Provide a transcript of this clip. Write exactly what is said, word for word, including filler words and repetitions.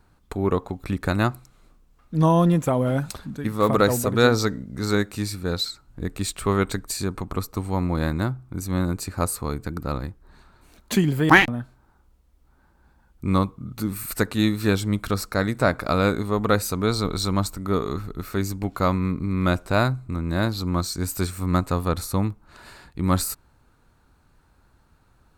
pół roku klikania. No, niecałe. I wyobraź sobie, że, że jakiś, wiesz, jakiś człowieczek ci się po prostu włamuje, nie? Zmienia ci hasło i tak dalej. Chill, wyjebane. No, w takiej, wiesz, mikroskali tak, ale wyobraź sobie, że, że masz tego Facebooka metę, no nie? Że masz, jesteś w metaversum i masz